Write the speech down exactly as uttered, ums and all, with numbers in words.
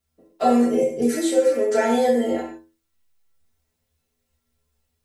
哦，你你是学什么专业的呀？